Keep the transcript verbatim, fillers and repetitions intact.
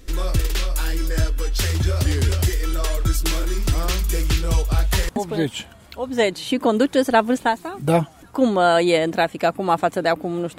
I ain't never change up. Getting all this money. Yeah, you know I can't. optzeci. optzeci. Și conduceți la vârsta asta? Da. Cum e în trafic acum față de acum, nu știu,